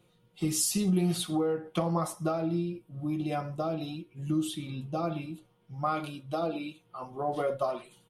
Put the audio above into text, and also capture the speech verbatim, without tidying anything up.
His siblings were Thomas Daly, William Daly, Lucille Daly, Maggie Daly, and Robert Daly.